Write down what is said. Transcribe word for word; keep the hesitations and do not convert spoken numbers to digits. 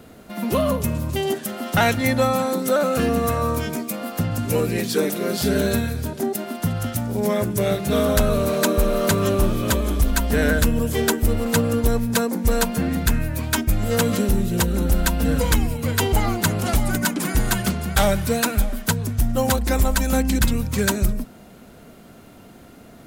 Adidongo, money chekoshe, wambano, yeah. Ada, no one can love me like you do, girl.